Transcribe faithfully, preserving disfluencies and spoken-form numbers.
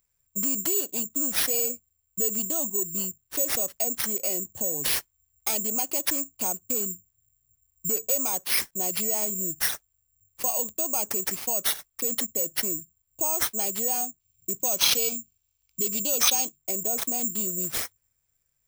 di deal include say Davido go be face of M T N Pulse, and di marketing campaign dey aim at Nigerian youth. For October twenty-fourth, twenty thirteen, Pulse Nigeria report say Davido sign endorsement deal with